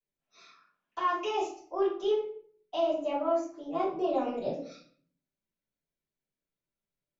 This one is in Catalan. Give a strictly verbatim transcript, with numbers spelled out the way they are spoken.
Aquest últim és llavors cridat per Londres.